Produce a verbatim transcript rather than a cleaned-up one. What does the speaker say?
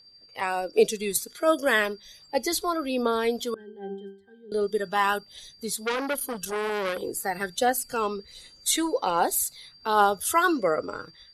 uh, introduce the program, I just want to remind you and, and just tell you a little bit about these wonderful drawings that have just come to us uh, from Burma.